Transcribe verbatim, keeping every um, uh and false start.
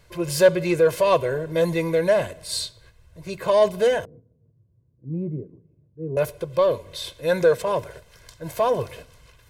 with Zebedee their father, mending their nets. And he called them. Immediately they left the boats and their father and followed him.